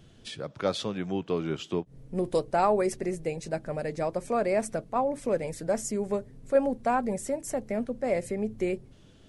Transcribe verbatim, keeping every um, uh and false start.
Aplicação de multa ao gestor. No total, o ex-presidente da Câmara de Alta Floresta, Paulo Florencio da Silva, foi multado em cento e setenta U P F M T.